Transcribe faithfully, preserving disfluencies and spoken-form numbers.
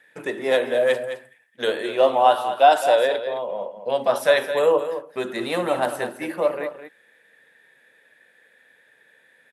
tenía una vez, lo, íbamos a su casa a ver cómo, cómo pasar el juego, pero tenía unos acertijos re